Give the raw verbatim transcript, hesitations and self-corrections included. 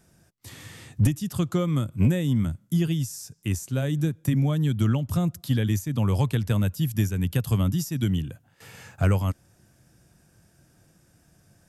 Des titres comme Name, Iris et Slide témoignent de l'empreinte qu'il a laissée dans le rock alternatif des années quatre-vingt-dix et deux mille. Alors un